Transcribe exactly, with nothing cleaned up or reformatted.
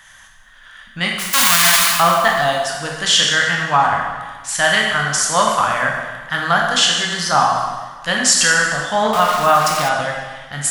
Mix the whites of the eggs with the sugar and water. Set it on a slow fire and let the sugar dissolve. Then stir the whole up well together